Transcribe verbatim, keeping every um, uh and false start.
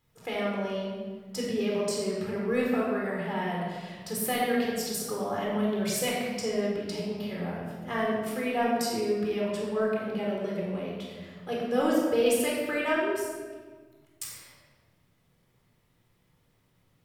family, to be able to put a roof over your head, to send your kids to school, and when you're sick, to be taken care of, and freedom to be able to work and get a living wage. Like those basic freedoms